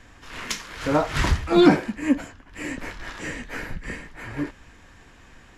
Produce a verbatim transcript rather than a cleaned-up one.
さあ、うん